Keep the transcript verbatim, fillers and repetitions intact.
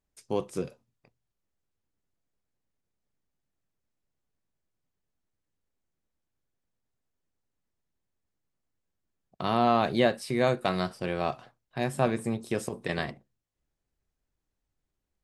スポーツ。ああ、いや、違うかな、それは。速さは別に気をそってない。